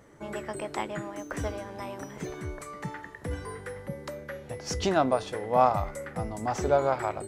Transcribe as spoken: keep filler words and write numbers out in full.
に出かけたりもよくするようになりました。好きな場所はあの増良ヶ原